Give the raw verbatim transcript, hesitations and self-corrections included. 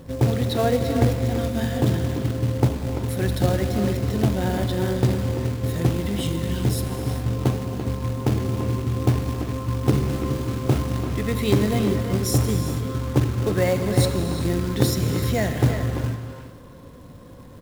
Och du tar dig till mitten av världen. För att ta dig till mitten av världen följer du djurens spår. Du befinner dig in på en stig på väg mot skogen du ser i fjärran.